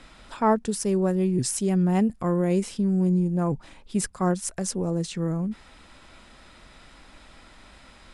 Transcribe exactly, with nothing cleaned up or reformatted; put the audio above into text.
Hard to say whether you see a man or raise him when you know his cards as well as your own.